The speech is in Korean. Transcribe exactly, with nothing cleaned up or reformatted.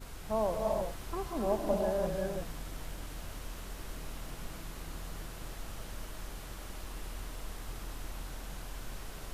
저 항상 먹었거든.